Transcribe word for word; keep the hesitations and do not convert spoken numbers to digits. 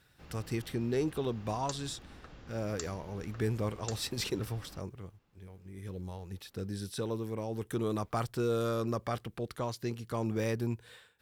Dat heeft geen enkele basis. Uh, ja, ik ben daar alleszins geen voorstander van. Ja, niet helemaal niet. Dat is hetzelfde verhaal. Daar kunnen we een aparte, een aparte podcast denk ik aan wijden.